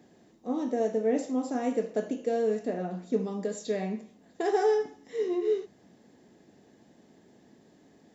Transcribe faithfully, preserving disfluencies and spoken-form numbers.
Oh, the the very small size, the petite girl with the humongous strength